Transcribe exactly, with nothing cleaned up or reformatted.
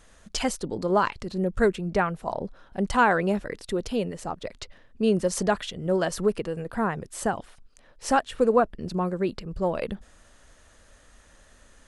Testable delight at an approaching downfall, untiring efforts to attain this object, means of seduction no less wicked than the crime itself. Such were the weapons Marguerite employed.